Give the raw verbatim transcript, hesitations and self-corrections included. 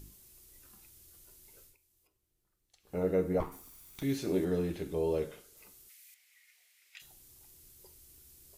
And I gotta be up decently early to go like